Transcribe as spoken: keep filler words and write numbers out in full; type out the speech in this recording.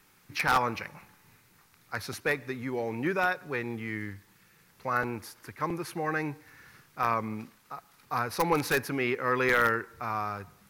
challenging. I suspect that you all knew that when you planned to come this morning. Um, uh, someone said to me earlier, uh,